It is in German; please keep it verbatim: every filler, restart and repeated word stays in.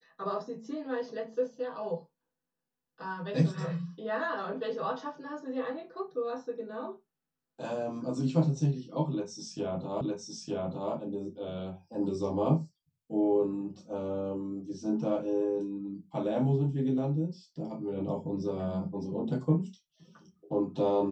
Aber auf Sizilien war ich letztes Jahr auch. Äh, welche, Echt? Ja, und welche Ortschaften hast du dir angeguckt? Wo warst du genau? Ähm, also ich war tatsächlich auch letztes Jahr da, letztes Jahr da, Ende, äh, Ende Sommer. Und ähm, wir sind da in Palermo sind wir gelandet. Da hatten wir dann auch unser, unsere Unterkunft. Und dann